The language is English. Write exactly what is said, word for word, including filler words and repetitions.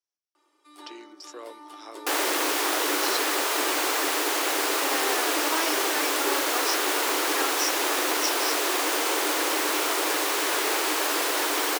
Team from Hawaii.